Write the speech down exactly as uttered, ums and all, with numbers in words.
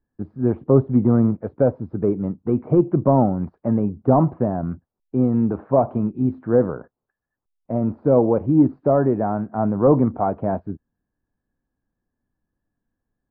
they're supposed to be doing asbestos abatement. They take the bones and they dump them in the fucking East River. And so what he has started on, on the Rogan podcast is